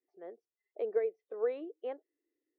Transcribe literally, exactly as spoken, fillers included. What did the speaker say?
in grades three and